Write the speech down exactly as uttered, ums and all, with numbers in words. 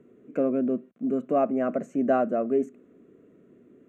करोगे दो, दोस्तों आप यहाँ पर सीधा आ जाओगे। इस